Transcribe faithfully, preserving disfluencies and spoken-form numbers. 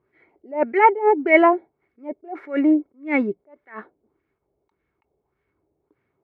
Le Bladiagbe la, nye kple Foli míayi ke ta.